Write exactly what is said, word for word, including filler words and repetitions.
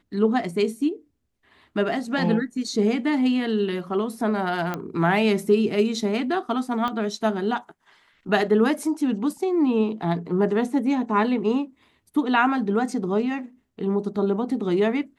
لغة اساسي. ما بقاش بقى مم. دلوقتي الشهادة هي اللي خلاص انا معايا سي اي شهادة خلاص انا هقدر اشتغل، لا. بقى دلوقتي انت بتبصي ان المدرسة دي هتعلم ايه، سوق العمل دلوقتي اتغير، المتطلبات اتغيرت.